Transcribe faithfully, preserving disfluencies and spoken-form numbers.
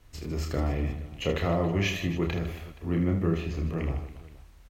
This guy, Jakar, wished he would have remembered his umbrella.